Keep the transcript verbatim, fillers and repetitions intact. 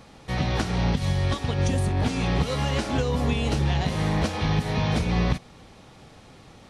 I'm just a glowing light.